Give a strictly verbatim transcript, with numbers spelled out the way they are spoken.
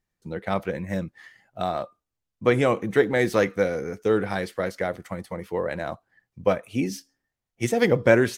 and they're confident in him. Uh, but, you know, Drake May's like the, the third highest priced guy for twenty twenty-four right now, but he's he's having a better